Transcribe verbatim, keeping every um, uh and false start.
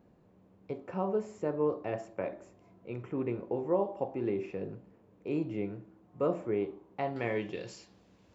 it covers several aspects including overall population ageing birth rate and marriages